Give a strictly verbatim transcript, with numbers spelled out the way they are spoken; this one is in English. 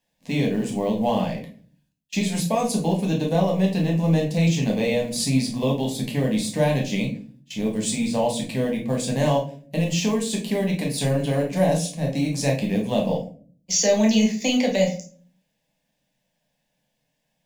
theaters worldwide. She's responsible for the development and implementation of A M C's global security strategy. She oversees all security personnel and ensures security concerns are addressed at the executive level. So when you think of it